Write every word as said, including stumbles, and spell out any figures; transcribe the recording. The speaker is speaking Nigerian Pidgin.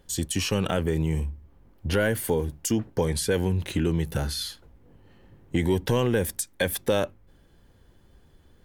Constitution Avenue, drive for two point seven kilometers. You go turn left after